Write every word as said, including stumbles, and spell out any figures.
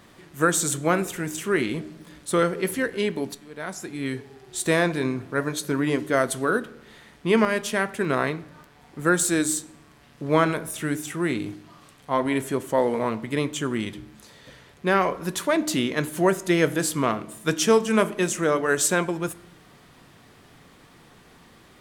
verses one through three. So if you're able to, I would ask that you stand in reverence to the reading of God's Word. Nehemiah chapter nine, verses one through three. I'll read if you'll follow along, beginning to read. Now, the twenty and fourth day of this month, the children of Israel were assembled with